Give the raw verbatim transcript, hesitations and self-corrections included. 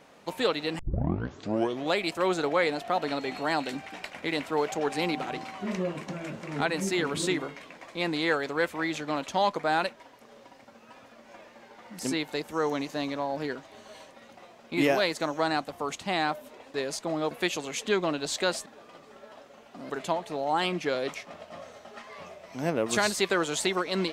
the field. He didn't. Lady throws it away, and that's probably going to be grounding. He didn't throw it towards anybody. I didn't see a receiver in the area. The referees are going to talk about it. Let's see if they throw anything at all here. Either yeah. way, it's going to run out the first half. This going over. Officials are still going to discuss. We're to talk to the line judge. Man, was... Trying to see if there was a receiver in the